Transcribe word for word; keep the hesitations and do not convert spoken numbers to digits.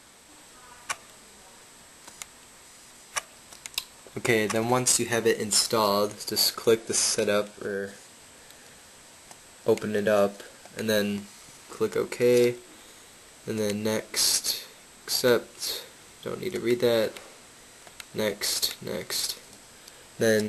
Okay, then once you have it installed, just click the setup or open it up, and then click OK, and then next, accept, don't need to read that, next, next, then